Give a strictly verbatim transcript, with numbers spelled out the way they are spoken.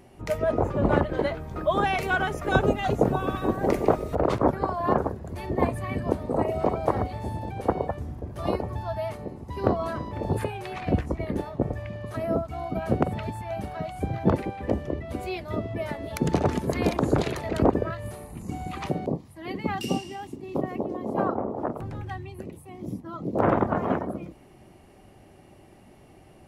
頑張ってつながるので応援よろしくお願いします。今日は年内最後のおはよう動画です。ということで今日はにせんにじゅういちねんのおはよう動画再生回数いちいのペアに出演していただきます。それでは登場していただきましょう。園田瑞希選手と山川優選手。